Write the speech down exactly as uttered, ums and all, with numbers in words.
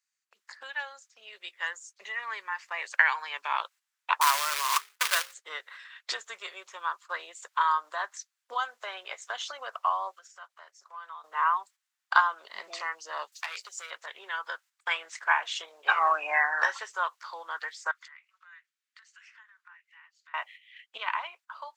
kudos to you, because generally my flights are only about an hour long. That's it, just to get me to my place. Um, that's one thing, especially with all the stuff that's going on now. Um, in mm-hmm. terms of, I hate to say it, but you know, the planes crashing. Oh yeah, that's just a whole nother subject. But just to kind of bypass that, yeah, I hope